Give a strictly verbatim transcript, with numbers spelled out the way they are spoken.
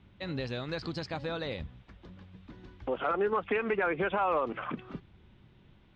¿Desde dónde escuchas Café Olé? Pues ahora mismo estoy en Villaviciosa, Odón.